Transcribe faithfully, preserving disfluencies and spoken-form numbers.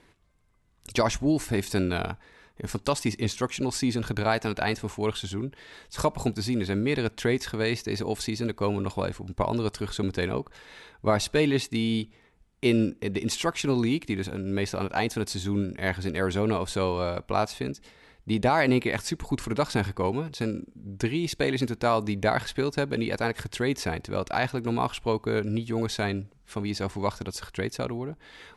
Josh Wolf heeft een, uh, een fantastisch instructional season gedraaid aan het eind van vorig seizoen. Het is grappig om te zien. Er zijn meerdere trades geweest deze offseason. Daar komen we nog wel even op een paar andere terug zo meteen ook. Waar spelers die in de instructional league, die dus meestal aan het eind van het seizoen ergens in Arizona of zo uh, plaatsvindt, die daar in één keer echt supergoed voor de dag zijn gekomen. Er zijn drie spelers in totaal die daar gespeeld hebben en die uiteindelijk getrade zijn. Terwijl het eigenlijk normaal gesproken niet jongens zijn van wie je zou verwachten dat ze getrade zouden worden.